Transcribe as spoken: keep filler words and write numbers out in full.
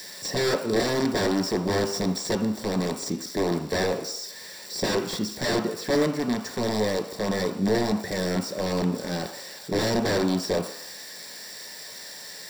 Her land values are worth some seven point eight six billion dollars. So she's paid three hundred twenty-eight point eight million pounds on uh, land values of